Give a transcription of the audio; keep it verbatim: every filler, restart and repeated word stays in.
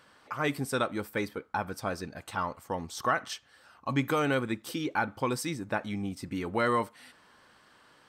how you can set up your Facebook advertising account from scratch. I'll be going over the key ad policies that you need to be aware of.